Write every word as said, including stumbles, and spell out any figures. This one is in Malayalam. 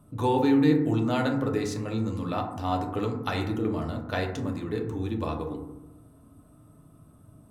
ഗോവയുടെ ഉൾനാടൻ പ്രദേശങ്ങളിൽ നിന്നുള്ള ധാതുക്കളും അയിരുകളുമാണ് കയറ്റുമതിയുടെ ഭൂരിഭാഗവും.